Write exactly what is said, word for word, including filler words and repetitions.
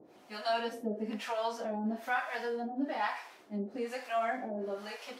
You'll notice that the controls are on the front rather than on the back, and please ignore our lovely kitchen